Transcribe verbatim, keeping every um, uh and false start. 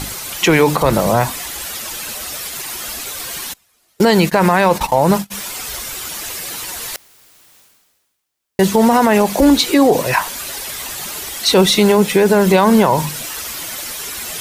就有可能啊。那你干嘛要逃呢？野猪妈妈要攻击我呀！小犀牛觉得两鸟